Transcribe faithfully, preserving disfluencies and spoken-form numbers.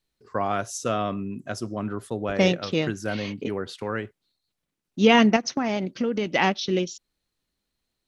across um, as a wonderful way Thank of you. presenting your story. Yeah, and that's why I included actually